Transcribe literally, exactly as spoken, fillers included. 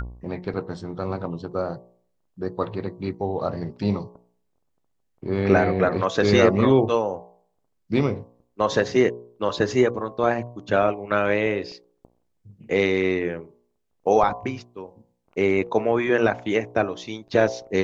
quienes que representan la camiseta de cualquier equipo argentino. Claro, Eh, claro. No sé si este, de amigo, pronto, dime. no sé si, no sé si de pronto has escuchado alguna vez eh, o has visto eh, cómo viven la fiesta los hinchas. eh,